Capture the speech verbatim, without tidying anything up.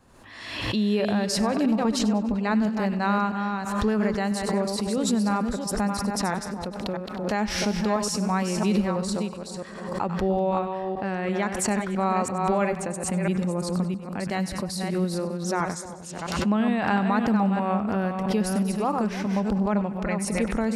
І е, сьогодні ми хочемо поглянути на вплив Радянського Союзу на протестантську церкву, тобто те, що досі має відголосок, або е, як церква бореться з цим відголоском Радянського Союзу зараз. Ми е, матимемо е, такі основні блоки, що ми поговоримо, в принципі, про